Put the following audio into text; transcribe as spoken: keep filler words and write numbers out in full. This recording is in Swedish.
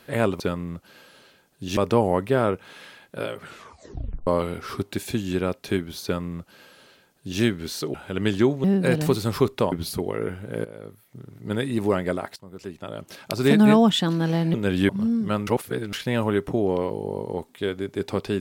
elva dagar. sjuttiofyra tusen ljusår, eller miljoner, tjugosjutton ljusår, men i våran galax, något liknande. Alltså det är några år sedan eller nu. Mm. Men forskningen håller ju på och, och det, det tar tid.